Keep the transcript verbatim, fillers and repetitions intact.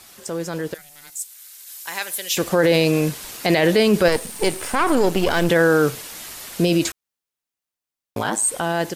It's always under thirty minutes. I haven't finished recording and editing, but it probably will be under maybe twenty less. Uh,